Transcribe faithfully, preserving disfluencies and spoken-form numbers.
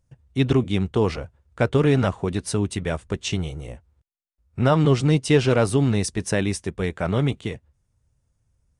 и другим тоже, которые находятся у тебя в подчинении. Нам нужны те же разумные специалисты по экономике,